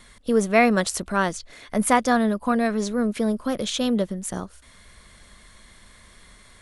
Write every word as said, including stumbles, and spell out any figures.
He was very much surprised, and sat down in a corner of his room feeling quite ashamed of himself.